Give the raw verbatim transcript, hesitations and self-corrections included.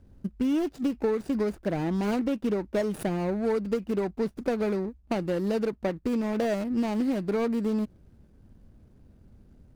P H D ಕೋರ್ಸಿಗೋಸ್ಕರ ಮಾಡ್ಬೇಕಿರೋ ಕೆಲ್ಸ, ಓದ್ಬೇಕಿರೋ ಪುಸ್ತಕಗಳು ಅದೆಲ್ಲದ್ರ ಪಟ್ಟಿ ನೋಡೆ ನಾನು ಹೆದರೋಗಿದ್ದೀನಿ.